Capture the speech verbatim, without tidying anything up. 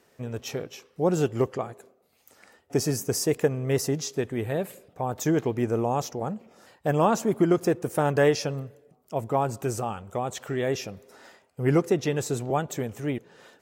in the church. What does it look like? This is the second message that we have, part two. It will be the last one. And last week we looked at the foundation of God's design, God's creation. And we looked at Genesis one, two, and three.